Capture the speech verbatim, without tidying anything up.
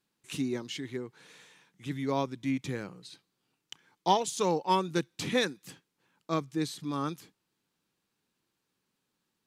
key. I'm sure he'll give you all the details. Also, on the tenth of this month,